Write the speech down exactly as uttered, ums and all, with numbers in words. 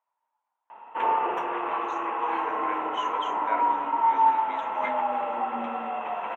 El distrito renunció a su cargo en julio del mismo año.